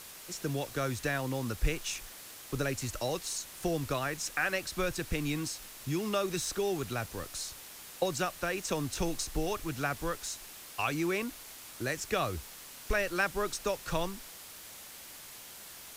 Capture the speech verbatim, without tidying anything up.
than what goes down on the pitch. With the latest odds, form guides and expert opinions, you'll know the score with Ladbrokes. Odds update on Talk Sport with Ladbrokes. Are you in? Let's go. Play at ladbrokes dot com.